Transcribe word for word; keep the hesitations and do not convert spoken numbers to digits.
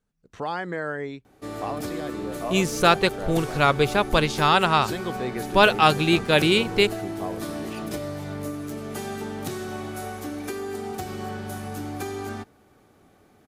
हिंसा ते खून खराबे शा परेशान हा, पर अगली कड़ी ते